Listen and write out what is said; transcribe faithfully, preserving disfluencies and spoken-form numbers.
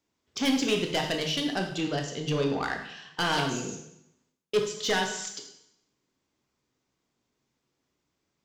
tend to be the definition of do less, enjoy more. Um, yes. It's just,